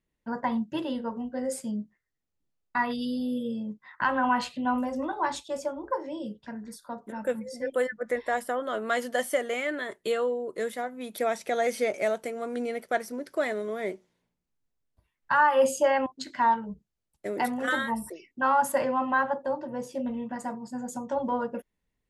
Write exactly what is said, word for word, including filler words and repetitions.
Ela tá em perigo, alguma coisa assim. Aí. Ah, não, acho que não mesmo. Não, acho que esse eu nunca vi, que ela descobre o Nunca vi, câncer. depois eu vou tentar achar o nome. Mas o da Selena, eu, eu já vi, que eu acho que ela, é gê- ela tem uma menina que parece muito com ela, não é? Ah, esse é Monte Carlo. É É muito... muito Ah, bom. sim. Nossa, eu amava tanto ver esse filme, ele me passava uma sensação tão boa.